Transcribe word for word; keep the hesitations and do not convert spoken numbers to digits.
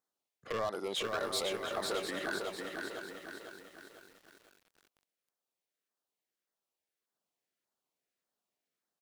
put on his Instagram saying, I'm going to be here.